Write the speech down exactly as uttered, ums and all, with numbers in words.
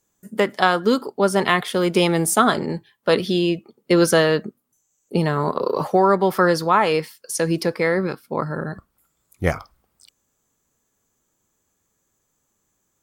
that uh, Luke wasn't actually Daemon's son, but he it was a you know horrible for his wife, so he took care of it for her. Yeah.